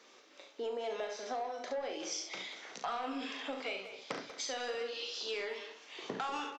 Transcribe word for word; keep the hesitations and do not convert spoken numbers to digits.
He made a mess with all the toys. Um, okay, so here, um,